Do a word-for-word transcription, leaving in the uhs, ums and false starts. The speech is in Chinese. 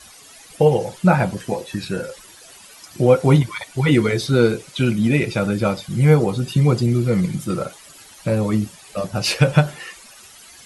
哦，那还不错。其实我我以为我以为是就是离得也相对较近，因为我是听过京都这个名字的，但是我一直不知道它是